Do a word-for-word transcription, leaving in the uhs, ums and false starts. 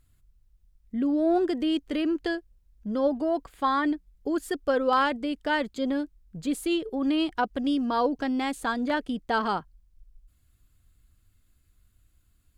Luong दी त्रीमत, नोगोक फान, उस परोआर दे घर च न जिसी उ'नें अपनी माऊ कन्नै सांझा कीता हा।